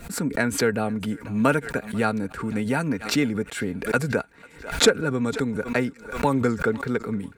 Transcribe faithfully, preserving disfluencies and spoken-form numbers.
ꯑꯃꯁꯨꯡ ꯑꯦꯝꯁꯇꯔꯗꯥꯝꯒꯤ ꯃꯔꯛꯇ ꯌꯥꯝꯅ ꯊꯨꯅ ꯌꯥꯡꯅ ꯆꯦꯜꯂꯤꯕ ꯇ꯭ꯔꯦꯟ ꯑꯗꯨꯗ ꯆꯠꯂꯕ ꯃꯇꯨꯡꯗ ꯑꯩ ꯄꯥꯡꯒꯜ ꯀꯟꯈꯠꯂꯛꯑꯝꯃꯤ꯫